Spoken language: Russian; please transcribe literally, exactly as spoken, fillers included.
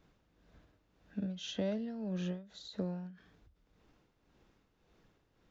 мишеля уже все